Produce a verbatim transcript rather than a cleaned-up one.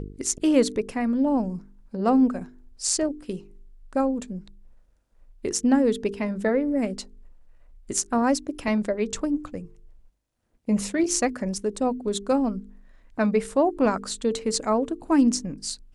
Its ears became long, longer, silky, golden. Its nose became very red. Its eyes became very twinkling. In three seconds the dog was gone, and before Gluck stood his old acquaintance,